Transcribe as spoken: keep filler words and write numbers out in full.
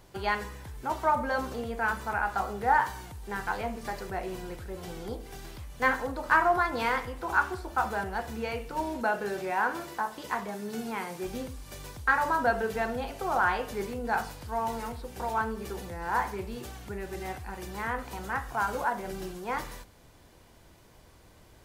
Kalian no problem ini transfer atau enggak, nah kalian bisa cobain lip cream ini. Nah untuk aromanya itu aku suka banget, dia itu bubblegum tapi ada minyak. Jadi aroma bubblegumnya itu light, jadi nggak strong yang super wangi gitu, enggak. Jadi bener-bener ringan, enak, lalu ada minyak.